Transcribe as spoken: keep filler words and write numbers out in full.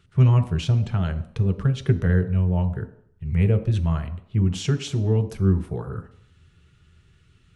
It went on for some time, till the prince could bear it no longer, and made up his mind he would search the world through for her.